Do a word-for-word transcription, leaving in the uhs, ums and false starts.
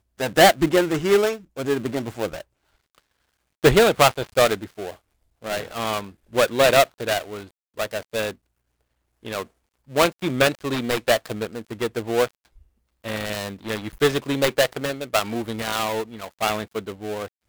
that that began the healing, or did it begin before that? The healing process started before, right? Um, what led up to that was, like I said, you know, once you mentally make that commitment to get divorced, and, you know, you physically make that commitment by moving out, you know, filing for divorce,